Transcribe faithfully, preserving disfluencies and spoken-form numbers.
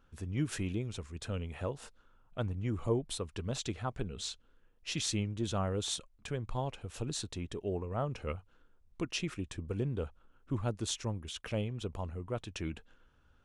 the new feelings of returning health, and the new hopes of domestic happiness, she seemed desirous to impart her felicity to all around her, but chiefly to Belinda, who had the strongest claims upon her gratitude.